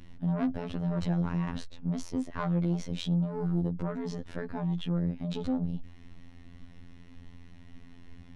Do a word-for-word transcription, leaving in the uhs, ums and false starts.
When I went back to the hotel, I asked Missus Allardyce if she knew who the boarders at Fir Cottage were, and she told me.